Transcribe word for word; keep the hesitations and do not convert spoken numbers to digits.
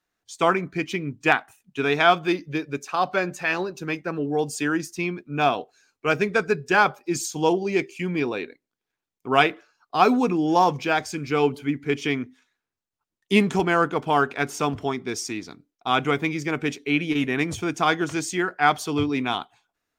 Starting pitching depth. Do they have the, the, the top-end talent to make them a World Series team? No. But I think that the depth is slowly accumulating, right? I would love Jackson Jobe to be pitching in Comerica Park at some point this season. Uh, do I think he's going to pitch eighty-eight innings for the Tigers this year? Absolutely not.